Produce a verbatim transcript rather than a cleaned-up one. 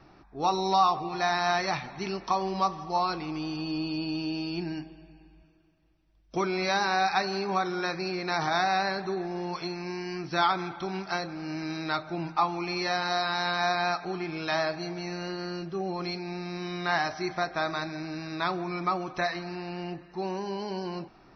والله لا يهدي القوم الظالمين. قل يا أيها الذين هادوا إن زعمتم أنكم أولياء لله من دون الناس فتمنوا الموت إن كنتم